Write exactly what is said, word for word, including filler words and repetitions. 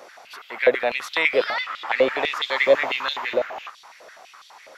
एका ठिकाणी स्टे केला आणि इकडेच एका ठिकाणी डिनर केला.